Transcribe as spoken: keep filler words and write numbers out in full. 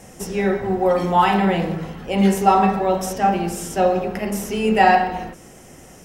This year who were minoring in Islamic world studies, so you can see that